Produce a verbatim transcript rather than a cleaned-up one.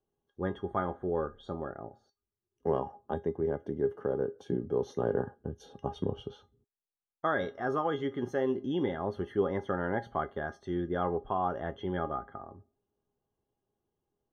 went to a Final Four somewhere else. Well, I think we have to give credit to Bill Snyder. It's osmosis. All right. As always, you can send emails, which we will answer on our next podcast, to theaudiblepod at gmail dot com.